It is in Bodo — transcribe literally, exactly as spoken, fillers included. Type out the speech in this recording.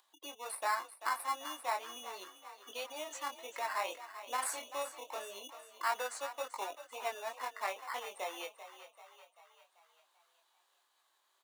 काति बसआ आसामनि जारिमिननि गेदेर सान्थ्रि गाहाय लाचित बरफुकननि आदर्शफोरखौ फेहेरनो थाखाय फालिजायो।